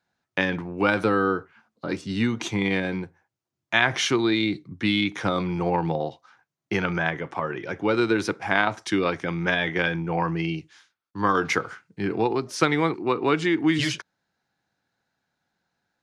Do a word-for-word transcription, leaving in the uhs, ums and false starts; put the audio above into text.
and whether like you can actually become normal in a MAGA party, like whether there's a path to like a MAGA normie merger. What would Sonny? What what would you we? You